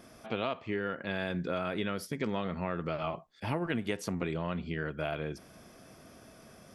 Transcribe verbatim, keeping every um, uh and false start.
it up here. And, uh, you know, I was thinking long and hard about how we're going to get somebody on here that is